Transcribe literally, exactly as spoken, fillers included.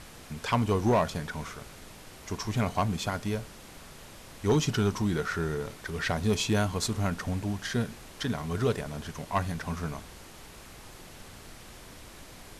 他们叫入二线城市，就出现了环比下跌。尤其值得注意的是，这个陕西的西安和四川成都这这两个热点的这种二线城市呢，